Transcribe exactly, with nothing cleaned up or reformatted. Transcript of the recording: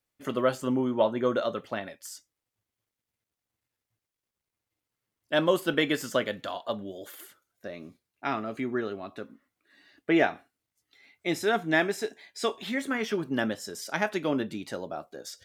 for the rest of the movie while they go to other planets. And most of the biggest is like a dog, a wolf thing. I don't know if you really want to. But yeah. Instead of Nemesis... So here's my issue with Nemesis. I have to go into detail about this.